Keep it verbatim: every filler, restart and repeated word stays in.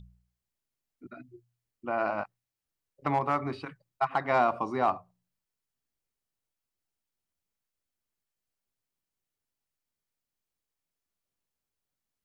لا لا، ده موضوع ابن الشركة ده حاجة فظيعة.